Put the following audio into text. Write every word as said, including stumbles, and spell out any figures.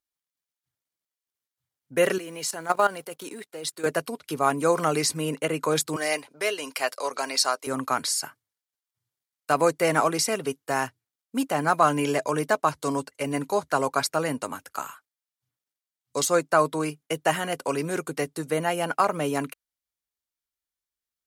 Berliinissä Navalny teki yhteistyötä tutkivaan journalismiin erikoistuneen Bellingcat-organisaation kanssa. Tavoitteena oli selvittää, mitä Navalnylle oli tapahtunut ennen kohtalokasta lentomatkaa. Osoittautui, että hänet oli myrkytetty Venäjän armeijan